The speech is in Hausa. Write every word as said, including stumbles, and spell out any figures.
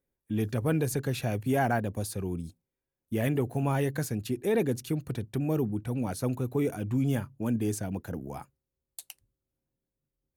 littattafan da suka shafi yara da fassarori, yayin da kuma ya kasance ɗaya daga cikin fitattun marubutan wasan kwaikwayo a duniya wanda ya samu karɓuwa.